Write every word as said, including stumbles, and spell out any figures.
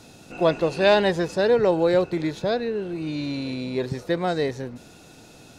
Cuanto sea necesario lo voy a utilizar y el sistema de